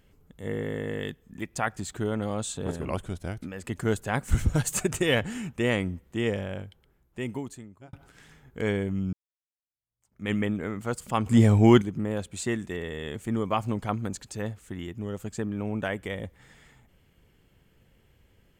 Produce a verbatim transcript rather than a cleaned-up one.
Øh, lidt taktisk kørende også. Man skal øh, også køre stærkt. Man skal køre stærkt for det første. Det er, det er, en, det er, det er en god ting. Ja. Øhm, men men øh, først og fremmest lige have hovedet lidt med, og specielt øh, finde ud af, hvad for nogle kampe man skal tage. Fordi at nu er der for eksempel nogen, der ikke er